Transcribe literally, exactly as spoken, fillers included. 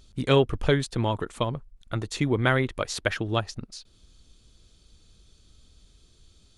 The Earl proposed to Margaret Farmer, and the two were married by special licence.